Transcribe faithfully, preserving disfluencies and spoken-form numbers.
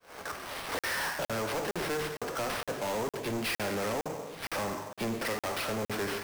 Uh, what is this podcast about in general? Some introduction of this